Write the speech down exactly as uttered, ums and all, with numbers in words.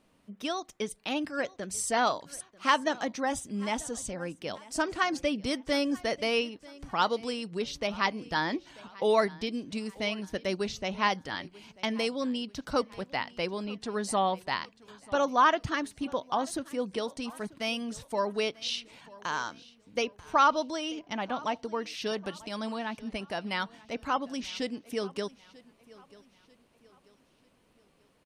Guilt is anger at themselves. Have them address necessary guilt. Sometimes they did things that they probably wish they hadn't done, or didn't do things that they wish they had done. And they will need to cope with that. They will need to resolve that. But a lot of times people also feel guilty for things for which um, they probably, and I don't like the word should, but it's the only one I can think of now, they probably shouldn't feel guilty.